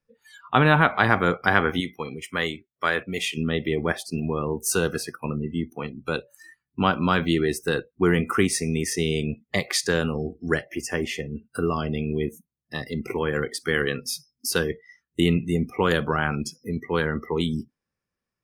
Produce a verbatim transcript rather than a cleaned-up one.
I mean, I have, I have a, I have a viewpoint which may, by admission, may be a Western world service economy viewpoint, but my, my view is that we're increasingly seeing external reputation aligning with uh, employer experience. So the the employer brand, employer employee